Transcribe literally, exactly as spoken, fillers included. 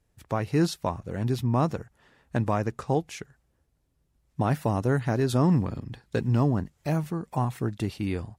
by his father and his mother, and by the culture. My father had his own wound that no one ever offered to heal.